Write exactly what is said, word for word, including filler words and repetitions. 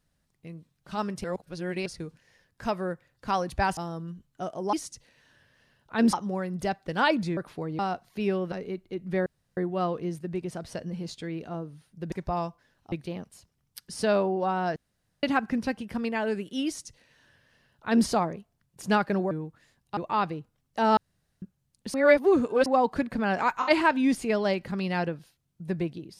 in commentary who cover college basketball um, a, a lot. I'm a lot more in depth than I do. Work for you. Uh, feel that it, it very, very well is the biggest upset in the history of the basketball uh, big dance. So uh, did have Kentucky coming out of the East. I'm sorry, it's not going to work. Uh, Avi, uh, so well could come out. I, I have U C L A coming out of the Big East.